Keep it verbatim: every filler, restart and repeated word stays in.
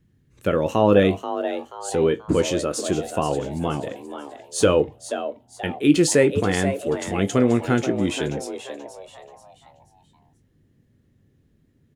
federal holiday, so it pushes us to the following Monday. So an H S A plan for twenty twenty-one contributions